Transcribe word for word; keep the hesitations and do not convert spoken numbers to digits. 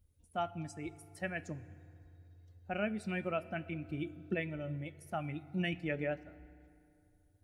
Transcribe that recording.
सात में से छः मैचों में रवि बिश्नोई को राजस्थान टीम की प्लेइंग इलेवन में शामिल नहीं किया गया था।